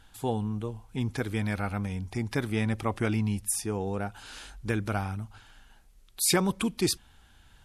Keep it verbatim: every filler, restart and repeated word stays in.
fondo, interviene raramente, interviene proprio all'inizio ora del brano. Siamo tutti